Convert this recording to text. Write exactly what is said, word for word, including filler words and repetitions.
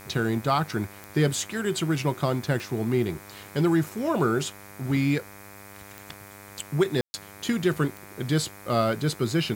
Trinitarian doctrine, they obscured its original contextual meaning. And the Reformers, we witness two different dis, uh, dispositions